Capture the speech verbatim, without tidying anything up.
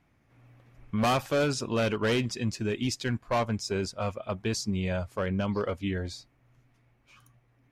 Mahfuz led raids into the eastern provinces of Abyssinia for a number of years.